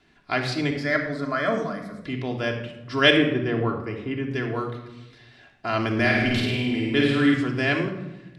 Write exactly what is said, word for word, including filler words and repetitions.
I've seen examples in my own life of people that dreaded their work. They hated their work, um, and that became a misery for them.